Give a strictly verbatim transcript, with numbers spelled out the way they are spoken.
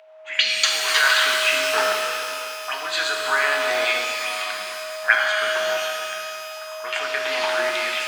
Diesel was actually cheaper, which is a brand name. Let's look at the ingredients.